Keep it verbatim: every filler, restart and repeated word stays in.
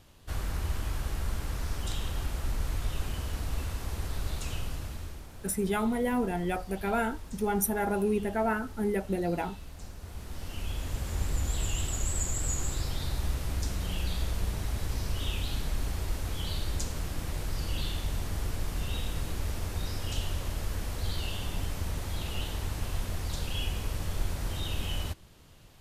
Que si Jaume llaura en lloc de cavar, Joan serà reduït a cavar en lloc de llaurar.